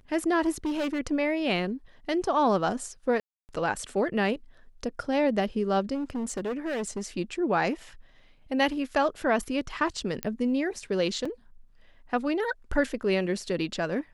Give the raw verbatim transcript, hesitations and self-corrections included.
has not his behaviour to Marianne, and to all of us, for the last fortnight, declared that he loved and considered her as his future wife, and that he felt for us the attachment of the nearest relation? Have we not perfectly understood each other?